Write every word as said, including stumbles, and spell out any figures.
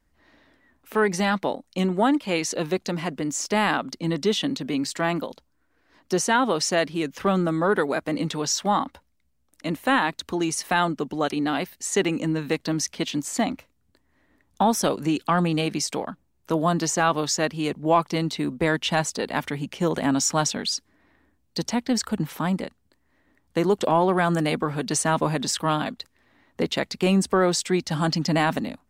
For example, in one case, a victim had been stabbed in addition to being strangled. DeSalvo said he had thrown the murder weapon into a swamp. In fact, police found the bloody knife sitting in the victim's kitchen sink. Also, the Army-Navy store, the one DeSalvo said he had walked into bare-chested after he killed Anna Slessers. Detectives couldn't find it. They looked all around the neighborhood DeSalvo had described. They checked Gainsborough Street to Huntington Avenue,